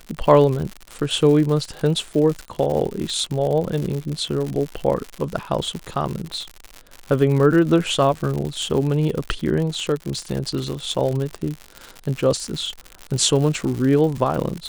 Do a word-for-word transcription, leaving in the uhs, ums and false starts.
Parliament, for so we must henceforth call a small and inconsiderable part of the House of Commons, having murdered their sovereign with so many appearing circumstances of solemnity and justice, and so much real violence,